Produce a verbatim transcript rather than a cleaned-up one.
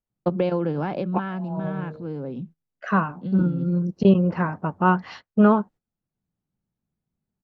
ตัวเบลหรือว่าเอมอ๋ม่านี่มากอเลยค่ะอือืมมจริงค่ะแบบว่าเนาะ